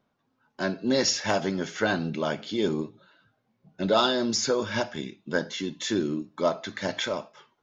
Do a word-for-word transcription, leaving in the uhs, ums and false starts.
and miss having a friend like you, and I am so happy that you two got to catch up.